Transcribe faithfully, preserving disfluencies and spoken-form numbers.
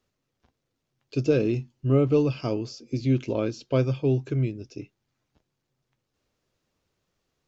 Today, Murville House is utilised by the whole community.